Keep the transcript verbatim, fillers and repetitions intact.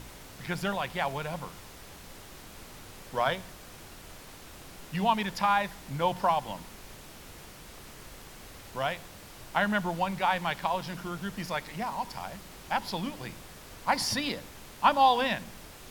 Because they're like, yeah, whatever. Right? You want me to tithe? No problem. Right? I remember one guy in my college and career group, he's like, yeah, I'll tithe. Absolutely. I see it. I'm all in.